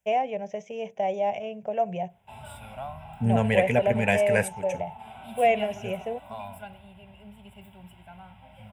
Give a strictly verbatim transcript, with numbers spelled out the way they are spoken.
Sea, yo no sé si está allá en Colombia. No, No, o mira es que la primera solamente vez de que la escucho. Venezuela. Bueno, sí, es un 그러니까.